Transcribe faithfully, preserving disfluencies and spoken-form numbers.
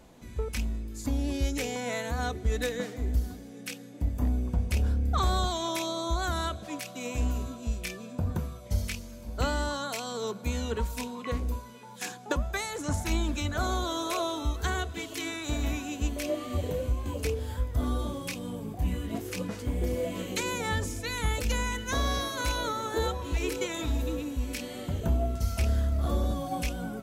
Sing it happy day. Oh, happy day. Oh, beautiful day. The birds are singing, oh, happy day. Oh, beautiful day. They are singing, oh, happy day. Oh,